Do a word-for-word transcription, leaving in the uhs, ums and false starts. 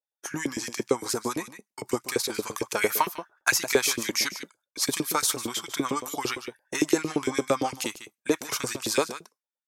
Plus, n'hésitez pas à vous abonner au podcast des avocats tarifins, ainsi qu'à la chaîne YouTube. C'est une façon de soutenir le projet et également de ne pas manquer les prochains épisodes.